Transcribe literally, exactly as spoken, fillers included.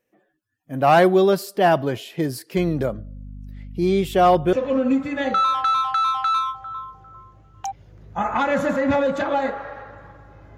And I will establish His kingdom. He shall build... কোনো নীতি নাই আর আরএসএস এইভাবে চালায়